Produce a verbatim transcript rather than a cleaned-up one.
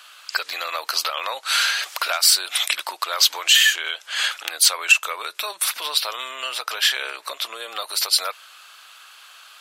kardynał naukę zdalną, klasy, kilku klas bądź całej szkoły, to w pozostałym zakresie kontynuujemy naukę stacjonarną.